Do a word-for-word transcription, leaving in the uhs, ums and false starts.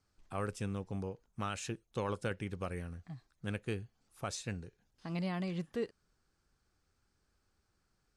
അവിടെ ചെന്ന് നോക്കുമ്പോൾ മാഷ് തോളത്ത് തട്ടിയിട്ട് പറയാണ്, നിനക്ക് ഫസ്റ്റ് ഉണ്ട്. അങ്ങനെയാണ് എഴുത്ത്